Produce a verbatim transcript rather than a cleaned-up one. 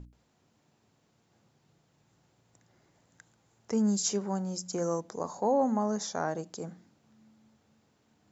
ты ничего не сделал плохого малышарики